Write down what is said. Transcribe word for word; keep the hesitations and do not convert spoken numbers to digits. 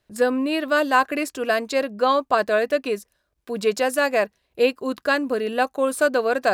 जमनीर वा लांकडी स्टूलांचेर गंव पातळतकीच पुजेच्या जाग्यार एक उदकान भरिल्लो कोळसो दवरतात.